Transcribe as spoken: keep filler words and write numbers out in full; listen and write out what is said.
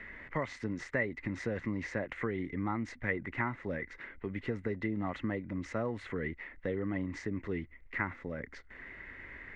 Protestant state can certainly set free, emancipate the Catholics, but because they do not make themselves free, they remain simply Catholics.